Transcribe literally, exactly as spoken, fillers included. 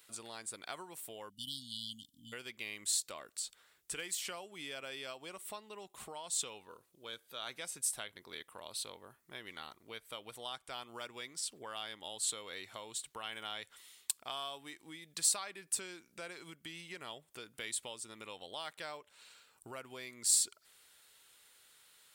and lines than ever before, where the game starts. Today's show, we had a uh, we had a fun little crossover with uh, I guess it's technically a crossover, maybe not, with uh, with Locked On Red Wings, where I am also a host. Brian and I, uh, we we decided to that it would be, you know, that baseball's in the middle of a lockout. Red Wings